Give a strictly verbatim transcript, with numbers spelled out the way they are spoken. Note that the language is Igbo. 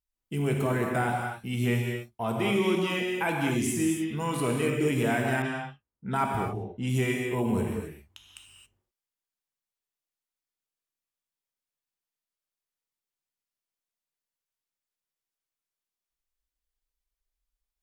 inwekọrịta ihe. Ọ dịghị onye a ga-esi n'ụzọ na-edoghị anya napụ ihe o nwere.